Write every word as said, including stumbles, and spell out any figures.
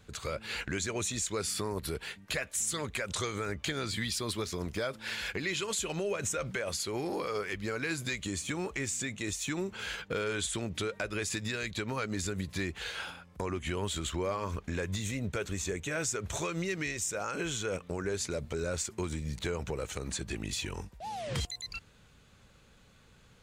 Le zéro six soixante quatre cent quatre-vingt-quinze huit cent soixante-quatre. Les gens sur mon WhatsApp perso, euh, eh bien, laissent des questions et ces questions euh, sont adressées directement à mes invités. En l'occurrence, ce soir, la divine Patricia Cass. Premier message, on laisse la place aux éditeurs pour la fin de cette émission.